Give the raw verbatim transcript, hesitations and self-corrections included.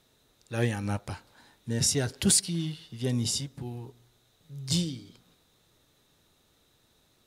là il n'y en a pas. Merci à tous qui viennent ici pour dire